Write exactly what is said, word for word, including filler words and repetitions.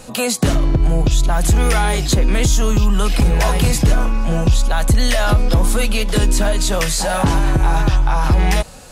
Walk step, move, slide to the right. Check, make sure you looking nice. Walk step, move, slide to the left. Don't forget to touch yourself. I, I, I, I'm